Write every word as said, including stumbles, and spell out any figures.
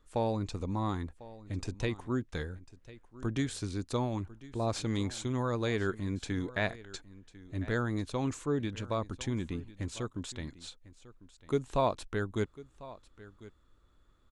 fall into the mind and to take root there, produces its own, blossoming sooner or later into act, and bearing its own fruitage of opportunity and circumstance. Good thoughts bear good